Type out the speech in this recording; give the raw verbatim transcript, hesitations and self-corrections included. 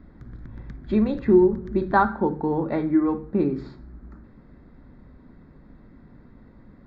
Jimmy Choo, Vita Coco and Europace